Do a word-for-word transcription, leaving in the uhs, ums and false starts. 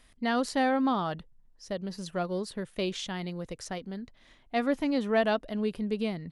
"Now, Sarah Maud," said Missus Ruggles, her face shining with excitement, "everything is read up and we can begin.